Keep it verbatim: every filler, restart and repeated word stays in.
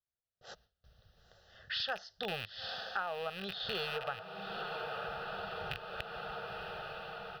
Шастун Алла Михеева.